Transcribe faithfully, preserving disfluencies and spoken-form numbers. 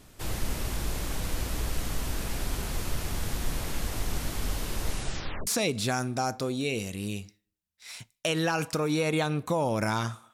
Sei già andato ieri? E l'altro ieri ancora?